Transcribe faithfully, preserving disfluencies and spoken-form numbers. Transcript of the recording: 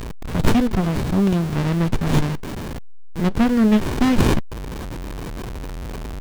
pasien corazón yang beranak saya. Lepas menikah